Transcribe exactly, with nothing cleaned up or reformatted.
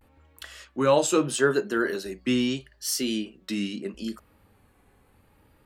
We also observe that there is a B, C, D, and E